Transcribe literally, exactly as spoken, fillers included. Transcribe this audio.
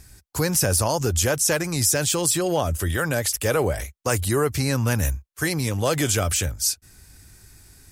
Quince has all the jet-setting essentials you'll want for your next getaway, like European linen, premium luggage options,